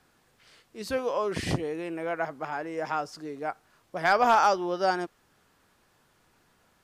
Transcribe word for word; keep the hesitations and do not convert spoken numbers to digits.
isaga oo sheegay naga dhaxbaxaliya xaaskayga waxyaabaha aad wadaan